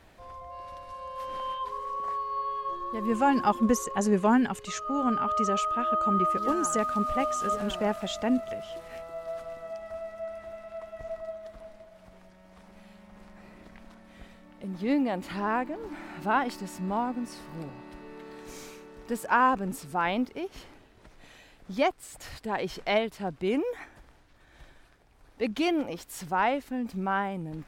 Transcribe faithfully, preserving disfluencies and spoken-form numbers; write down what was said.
Ja, wir wollen auch ein bisschen, also wir wollen auf die Spuren auch dieser Sprache kommen, die für ja. uns sehr komplex ist ja. und schwer verständlich. In jüngeren Tagen war ich des Morgens froh. Des Abends weint ich. Jetzt, da ich älter bin, beginn ich zweifelnd meinen